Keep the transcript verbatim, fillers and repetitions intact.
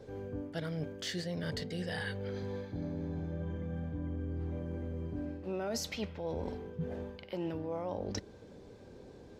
But I'm choosing not to do that. Most people in the world